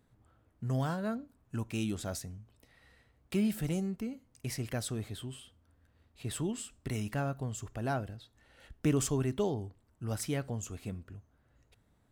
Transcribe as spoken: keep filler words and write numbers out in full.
No hagan lo que ellos hacen. Qué diferente es el caso de Jesús. Jesús predicaba con sus palabras, pero sobre todo lo hacía con su ejemplo.